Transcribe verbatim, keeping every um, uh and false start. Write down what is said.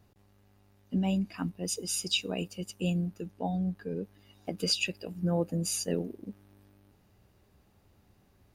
The main campus is situated in Dobong-gu, a district of northern Seoul.